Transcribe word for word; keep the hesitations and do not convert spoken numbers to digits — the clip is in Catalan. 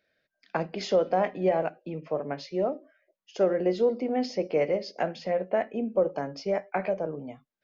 Aquí sota hi ha informació sobre les últimes sequeres amb certa importància a Catalunya.